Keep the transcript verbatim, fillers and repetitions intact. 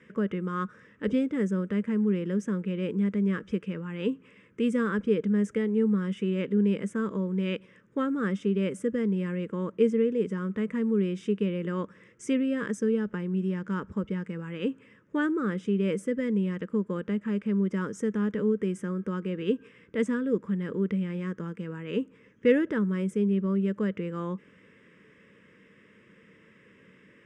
ကွက်တွေမှာအပြင်းထန်ဆုံးတိုက်ခိုက်မှုတွေလှုပ်ဆောင်ခဲ့တဲ့ညတညဖြစ်ခဲ့ပါတယ်။ဒီကြောင့်အဖြစ်ဒမတ်စကတ်မြို့မှာရှိတဲ့လူနေအဆောက်အုံနဲ့ဝှမ်းမှာရှိတဲ့စစ်ဘက်နေရာတွေကိုအစ္စရေးလေကြောင်းတိုက်ခိုက်မှုတွေရှိခဲ့တယ်လို့ဆီးရီးယားအစိုးရပိုင်မီဒီယာကဖော်ပြခဲ့ပါတယ်။ဝှမ်းမှာရှိတဲ့စစ်ဘက်နေရာတစ်ခုကိုတိုက်ခိုက်ခဲ့မှုကြောင့်စစ်သားတအုပ်သေဆုံးသွားခဲ့ပြီးတခြားလူခုနှစ်ဦးဒဏ်ရာရသွားခဲ့ပါတယ်။ဘေရွတ်တောင်ပိုင်းစင်ကြီးဘုံရက်ကွက်တွေကို